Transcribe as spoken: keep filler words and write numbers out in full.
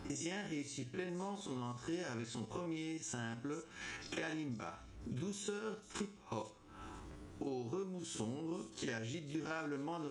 Indien réussit pleinement son entrée avec son premier simple Kalimba, douceur trip-hop, au remous sombre qui agite durablement